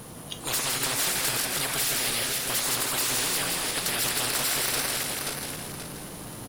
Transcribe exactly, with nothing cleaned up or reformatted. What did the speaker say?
Основной фактор непоселения морского поселения – это результат конфликта.